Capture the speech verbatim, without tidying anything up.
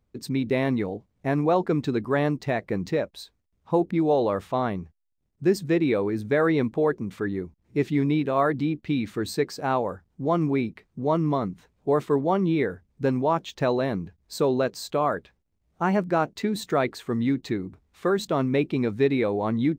It's me Daniel, and welcome to the Grand Tech and Tips. Hope you all are fine. This video is very important for you if you need R D P for six hour, one week, one month, or for one year, then watch till end, so let's start. I have got two strikes from YouTube, first on making a video on YouTube